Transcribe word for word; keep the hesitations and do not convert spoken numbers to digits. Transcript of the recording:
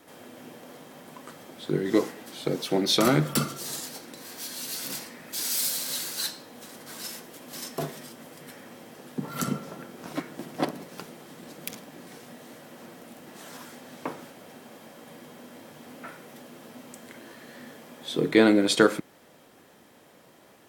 So there you go. So that's one side. So again, I'm going to start from